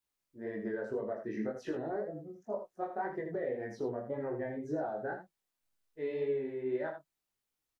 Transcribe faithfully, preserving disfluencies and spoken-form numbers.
de, della sua partecipazione, fatta anche bene, insomma, ben organizzata, e